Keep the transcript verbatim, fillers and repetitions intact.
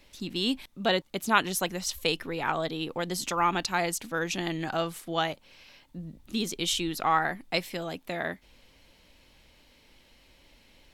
T V, but it, it's not just like this fake reality or this dramatized version of what these issues are. I feel like they're